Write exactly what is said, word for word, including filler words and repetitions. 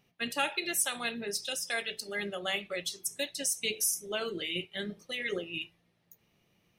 When talking to someone who has just started to learn the language, it's good to speak slowly and clearly.